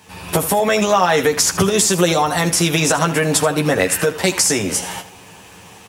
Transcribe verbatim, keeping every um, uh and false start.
Performing live exclusively on M T V's one hundred twenty minutes, the Pixies.